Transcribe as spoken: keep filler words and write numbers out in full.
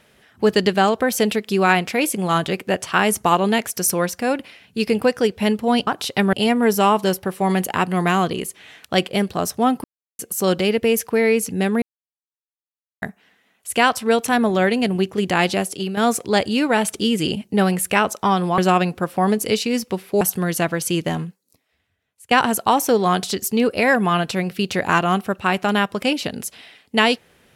With a developer-centric U I and tracing logic that ties bottlenecks to source code, you can quickly pinpoint and resolve those performance abnormalities, like N plus one queries, slow database queries, memory. Scout's real-time alerting and weekly digest emails let you rest easy, knowing Scout's on while resolving performance issues before customers ever see them. Scout has also launched its new error monitoring feature add-on for Python applications. Now you